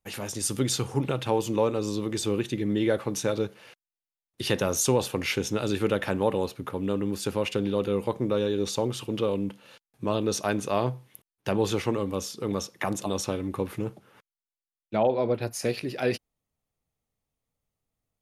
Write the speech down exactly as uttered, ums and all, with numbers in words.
ich weiß nicht, so wirklich so hunderttausend Leuten, also so wirklich so richtige Megakonzerte. Ich hätte da sowas von Schiss, ne? Also ich würde da kein Wort rausbekommen. Ne? Und du musst dir vorstellen, die Leute rocken da ja ihre Songs runter und machen das eins A. Da muss ja schon irgendwas, irgendwas ganz anderes sein im Kopf, ne? Ich glaube aber tatsächlich, also ich